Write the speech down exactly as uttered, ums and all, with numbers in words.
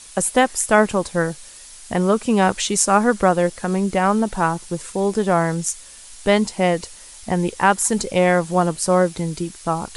A step startled her, and looking up she saw her brother coming down the path with folded arms, bent head, and the absent air of one absorbed in deep thought.